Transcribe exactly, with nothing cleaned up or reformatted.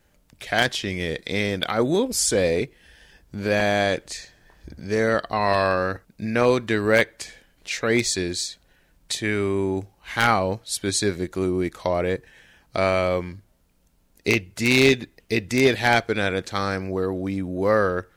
catching it. And I will say that there are no direct traces to how specifically we caught it. Um, it did, it did happen at a time where we were